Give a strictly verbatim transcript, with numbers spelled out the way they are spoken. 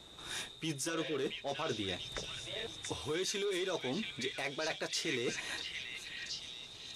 পিৎজার উপরে অফার দিয়ে। হয়েছিল এই রকম যে একবার একটা ছেলে